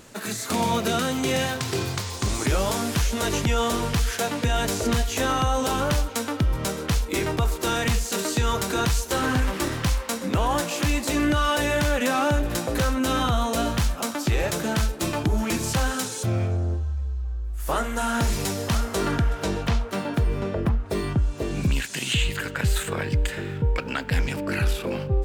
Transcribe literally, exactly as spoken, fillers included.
Исхода нет, умрешь, начнешь опять сначала, и повторится все как старь. Ночь, ледяная рябь канала, аптека, улица, фонарь. Мир трещит, как асфальт, под ногами в грозу.